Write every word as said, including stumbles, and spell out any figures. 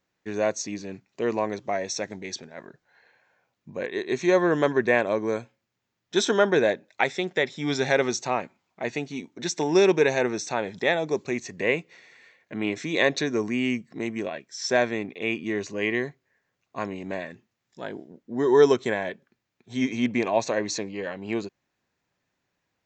that season, third longest by a second baseman ever. But if you ever remember Dan Uggla, just remember that I think that he was ahead of his time. I think he just a little bit ahead of his time. If Dan Uggla played today, I mean, if he entered the league maybe like seven, eight years later, I mean, man, like we're we're looking at he he'd be an all-star every single year. I mean, he was a